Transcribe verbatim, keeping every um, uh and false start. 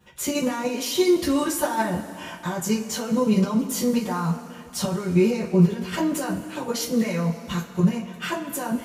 제 나이 쉰두 살, 아직 젊음이 넘칩니다. 저를 위해 오늘은 한 잔 하고 싶네요. 박군의 한 잔